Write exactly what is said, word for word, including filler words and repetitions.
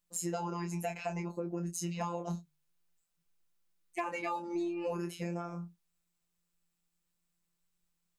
记得我都已经在看那个回国的机票了，假的要命！我的天呐！